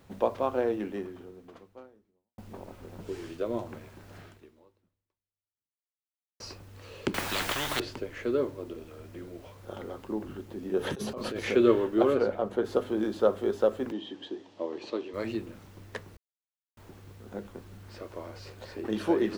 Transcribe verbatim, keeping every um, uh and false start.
Pas pareil, les... pas pareil. Oui, évidemment, mais des modes. La Cloupe, c'était un chef-d'œuvre de, de, d'humour. Ah, la Cloupe, je te dis, c'est un chef-d'œuvre burlesque. En fait, ça fait, ça fait, ça fait du succès. Ah oui, ça j'imagine. D'accord. Ça passe. Il faut, il,